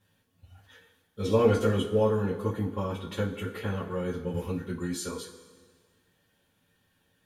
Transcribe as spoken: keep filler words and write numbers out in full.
As long as there is water in a cooking pot, the temperature cannot rise above one hundred degrees Celsius.